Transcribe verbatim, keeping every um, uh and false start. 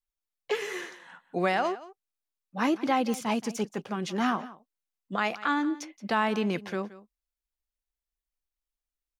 Well, why did I decide to take the plunge now? My aunt died in April.